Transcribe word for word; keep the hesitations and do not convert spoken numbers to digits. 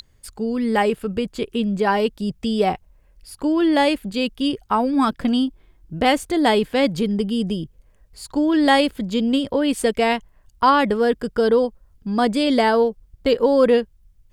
School life बिच्च enjoy कीती ऐ स्कूल लाइफ जेह्की अ'ऊं आखनी बैस्ट लाइफ ऐ जिंदगी दी। स्कूल लाइफ जिन्नी होई सकै हार्ड वर्क करो मजे लैओ ते होर